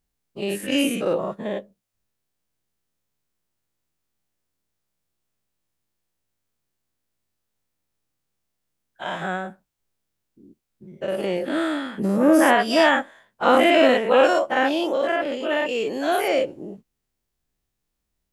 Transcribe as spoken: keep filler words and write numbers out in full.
Éxito. Ajá. Entonces, no sabía. Ahora que me recuerdo, también otra película que no sé,